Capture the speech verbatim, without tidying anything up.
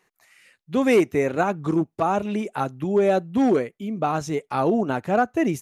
Dovete raggrupparli a due a due in base a una caratteristica